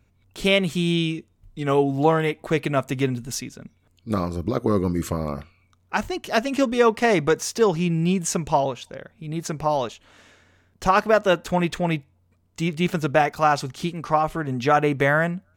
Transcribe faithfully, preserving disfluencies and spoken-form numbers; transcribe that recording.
can he, you know, learn it quick enough to get into the season? No, so Blackwell going to be fine. I think I think he'll be okay, but still he needs some polish there. He needs some polish. Talk about the twenty twenty de- defensive back class with Keaton Crawford and Jahdae Barron.